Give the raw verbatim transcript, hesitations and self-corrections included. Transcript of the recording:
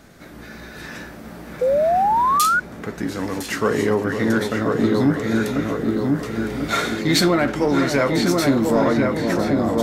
Put these in a little tray over here so I don't use them. Usually when I pull these out, these two volume control knobs